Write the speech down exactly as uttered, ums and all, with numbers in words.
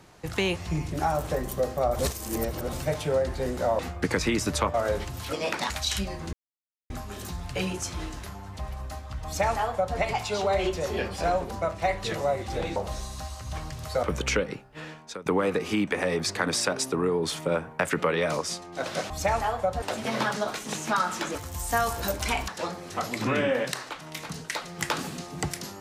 Big. I'll take for part of the perpetuating of. Because he's the top. Reduction. eighty. Self-perpetuating. Self-perpetuating. Of the tree. So the way that he behaves kind of sets the rules for everybody else. Self. You're going to have lots of smarties. Self-perpetuating. That was great.